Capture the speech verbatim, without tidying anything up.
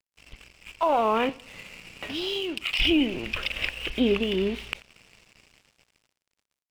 on YouTube. It is